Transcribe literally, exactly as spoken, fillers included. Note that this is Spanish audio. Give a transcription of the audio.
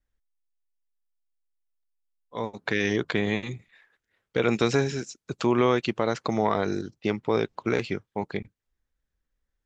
Ok, ok. Pero entonces tú lo equiparas como al tiempo de colegio, ok.